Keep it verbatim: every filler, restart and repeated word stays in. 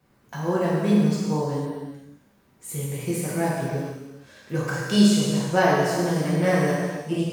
ahora menos joven. Se envejece rápido. Los casquillos, las balas, una granada,